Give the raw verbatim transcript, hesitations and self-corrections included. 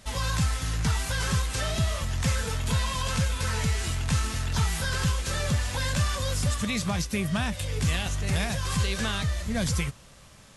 It's produced by Steve Mack. Yeah, Steve. Yeah. Steve Mack. You know Steve.